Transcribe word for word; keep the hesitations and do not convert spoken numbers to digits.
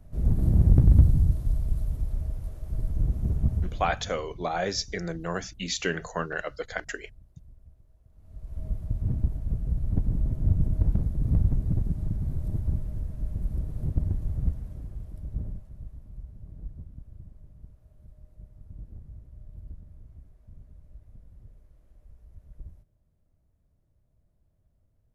The plateau lies in the northeastern corner of the country.